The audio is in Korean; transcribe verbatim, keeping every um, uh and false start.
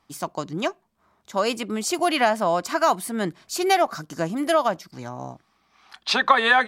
있었거든요. 저희 집은 시골이라서 차가 없으면 시내로 가기가 힘들어가지고요. 치과 예약